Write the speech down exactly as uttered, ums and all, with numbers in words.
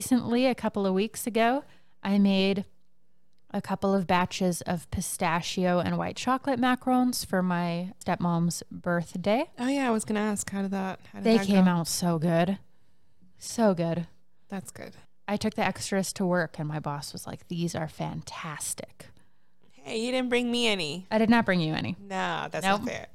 recently, a couple of weeks ago, I made a couple of batches of pistachio and white chocolate macarons for my stepmom's birthday. Oh yeah, I was gonna ask, how did that? How did they that came go? out so good, so good. That's good. I took the extras to work, and my boss was like, "These are fantastic." Hey, you didn't bring me any. I did not bring you any. No, that's nope. not fair.